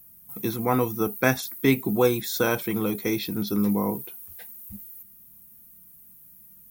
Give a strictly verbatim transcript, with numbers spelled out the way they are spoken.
is one of the best big wave surfing locations in the world.